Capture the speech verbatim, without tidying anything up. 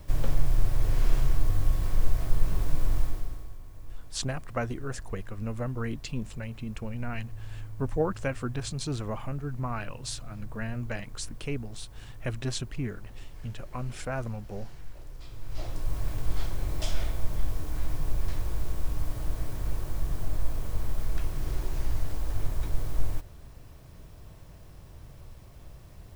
Snapped by the earthquake of November eighteenth, nineteen twenty-nine, report that for distances of a hundred miles on the Grand Banks, the cables have disappeared into unfathomable